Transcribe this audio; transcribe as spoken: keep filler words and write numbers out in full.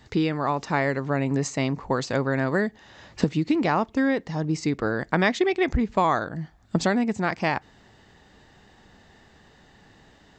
P and we're all tired of running the same course over and over. So if you can gallop through it, that would be super. I'm actually making it pretty far. I'm starting to think it's not capped.